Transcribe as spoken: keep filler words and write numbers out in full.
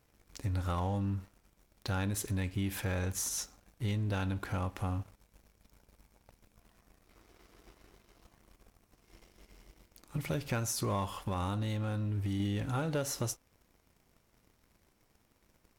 den Raum deines Energiefelds in deinem Körper. Und vielleicht kannst du auch wahrnehmen, wie all das, was